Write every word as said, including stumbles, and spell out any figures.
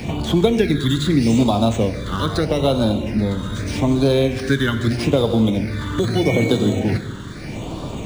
순간적인 부딪힘이 너무 많아서 어쩌다가는 뭐 상대들이랑 부딪히다가 보면은 뽀뽀도 할 때도 있고